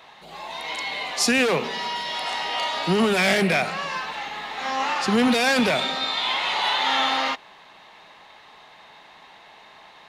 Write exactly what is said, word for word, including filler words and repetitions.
Sio mimi naenda, si mimi naenda.